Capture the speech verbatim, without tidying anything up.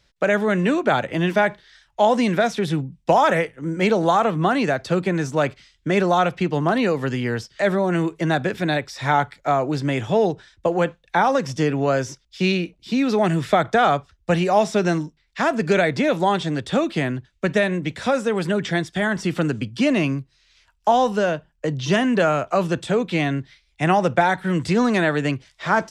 but everyone knew about it. And in fact, all the investors who bought it made a lot of money. That token is like made a lot of people money over the years. Everyone who in that Bitfinex hack uh, was made whole. But what Alex did was he he was the one who fucked up, but he also then had the good idea of launching the token. But then because there was no transparency from the beginning, all the agenda of the token and all the backroom dealing and everything had